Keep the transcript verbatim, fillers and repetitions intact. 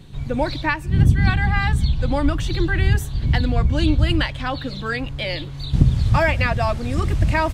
The more capacity this rear udder has, the more milk she can produce, and the more bling bling that cow can bring in. All right now, dog, when you look at the cow